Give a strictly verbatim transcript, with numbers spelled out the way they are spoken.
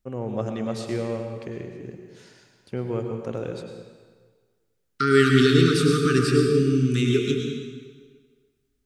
Bueno, más animación, ¿qué, qué me puedes contar de eso? A ver, a mí la animación me parece un medio